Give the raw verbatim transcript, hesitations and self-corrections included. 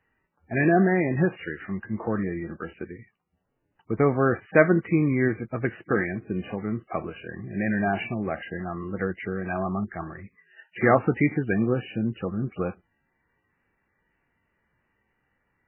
and an M A in history from Concordia University. With over seventeen years of experience in children's publishing and international lecturing on literature in Ella Montgomery, she also teaches English and children's lit